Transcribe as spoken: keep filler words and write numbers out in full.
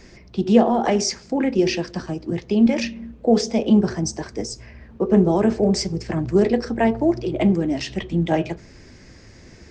Die D A eis volle deursigtigheid oor tenders, koste en begunstigdes. Openbare fondse moet verantwoordelik gebruik word en inwoners verdien duidelik